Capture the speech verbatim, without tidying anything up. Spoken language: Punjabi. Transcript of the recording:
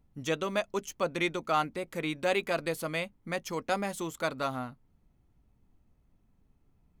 ਜਦੋਂ ਮੈਂ ਉੱਚ ਪੱਧਰੀ ਦੁਕਾਨ 'ਤੇ ਖ਼ਰੀਦਦਾਰੀ ਕਰਦੇ ਸਮੇਂ ਮੈਂ ਛੋਟਾ ਮਹਿਸੂਸ ਕਰਦਾ ਹਾਂ।